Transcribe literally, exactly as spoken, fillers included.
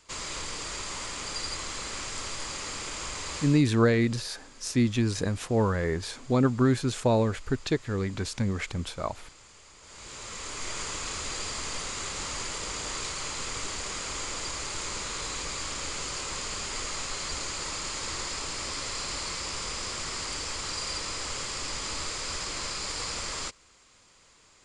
In these raids, sieges, and forays, one of Bruce's followers particularly distinguished himself.